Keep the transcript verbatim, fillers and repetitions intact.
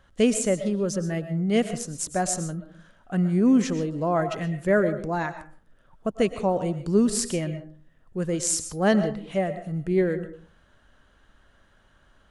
They said he was a magnificent specimen, unusually large and very black, what they call a blue skin, with a splendid head and beard.